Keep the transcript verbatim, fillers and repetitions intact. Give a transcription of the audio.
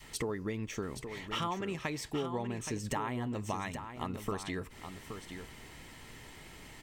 story ring true? Story ring How true. many high school How romances high school die on the vine on the, on the first year? On the first year.